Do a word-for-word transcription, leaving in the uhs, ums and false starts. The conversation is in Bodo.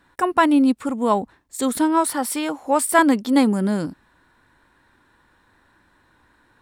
कम्पानिनि फोर्बोआव जौसाङाव सासे ह'स्ट जानो गिनाय मोनो।